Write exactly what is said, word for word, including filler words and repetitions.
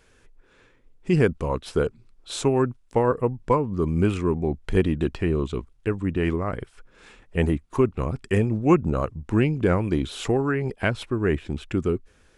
He had thoughts that soared far above the miserable petty details of everyday life, and he could not and would not bring down these soaring aspirations to the